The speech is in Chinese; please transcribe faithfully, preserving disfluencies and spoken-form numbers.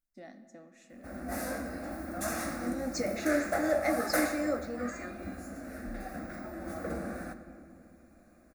卷就是。嗯，卷寿司，哎，我确实也有这个想法。